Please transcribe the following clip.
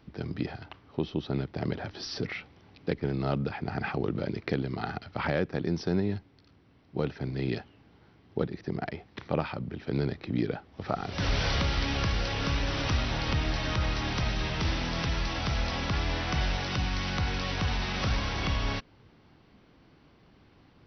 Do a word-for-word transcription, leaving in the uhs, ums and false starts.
بيها، خصوصا انها بتعملها في السر. لكن النهارده احنا هنحاول بقى نتكلم معاها في حياتها الانسانيه والفنيه والاجتماعيه. فرحب بالفنانه الكبيره وفاء عامر.